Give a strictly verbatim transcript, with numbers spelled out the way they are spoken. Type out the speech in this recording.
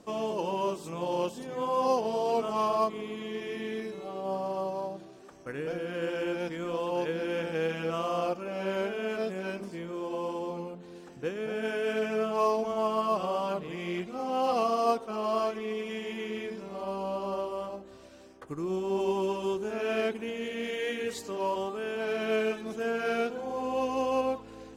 Dios nos dio la vida, precio de la redención de la humanidad caída. Cruz de Cristo vencedor,